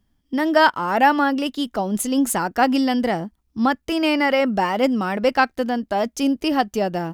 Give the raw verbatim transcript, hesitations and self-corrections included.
ನಂಗ ಆರಾಮಾಗ್ಲಿಕ್ ಈ ಕೌನ್ಸೆಲಿಂಗ್ ಸಾಕಾಗಿಲ್ಲಂದ್ರ ಮತ್ತಿನ್ನೇನರೇ ಬ್ಯಾರೆದ್ ಮಾಡ್ಬೇಕಾಗ್ತದಂತ ಚಿಂತಿ ಹತ್ಯಾದ.